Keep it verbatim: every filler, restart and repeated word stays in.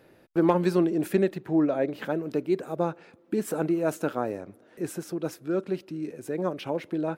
Wir machen wie so einen Infinity Pool eigentlich rein und der geht aber bis an die erste Reihe. Ist es so, dass wirklich die Sänger und Schauspieler